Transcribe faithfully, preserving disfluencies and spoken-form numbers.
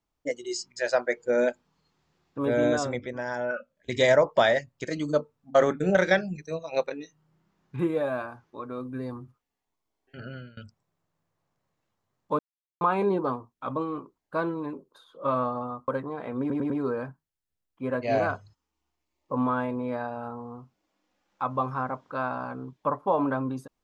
Ya jadi bisa sampai ke ke Semifinal. semifinal Liga Eropa ya. Kita juga baru denger kan gitu anggapannya. Iya, Bodo Glimt. Mm-mm. Main nih Bang, Abang kan uh, koreknya M U ya. Kira-kira Ya. pemain yang Abang harapkan perform dan bisa